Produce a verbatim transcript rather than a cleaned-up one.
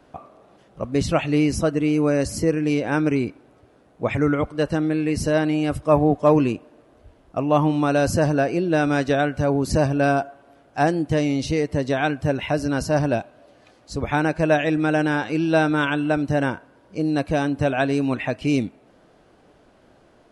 رب اشرح لي صدري ويسر لي أمري واحلل عقدة من لساني يفقه قولي. اللهم لا سهل إلا ما جعلته سهلا، أنت إن شئت جعلت الحزن سهلا. سبحانك لا علم لنا إلا ما علمتنا إنك أنت العليم الحكيم.